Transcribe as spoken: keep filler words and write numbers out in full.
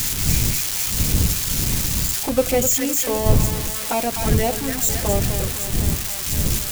Кубок России по параполярному спорту.